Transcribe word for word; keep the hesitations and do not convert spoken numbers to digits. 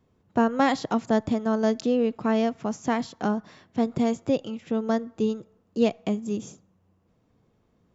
but much of the technology required for such a fantastic instrument didn't yet exist